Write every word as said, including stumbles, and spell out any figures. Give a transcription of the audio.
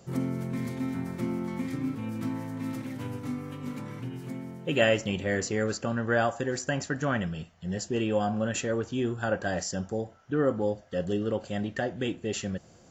Hey guys, Nate Harris here with Stone River Outfitters. Thanks for joining me. In this video I'm going to share with you how to tie a simple, durable, deadly little candy type bait fish imitator.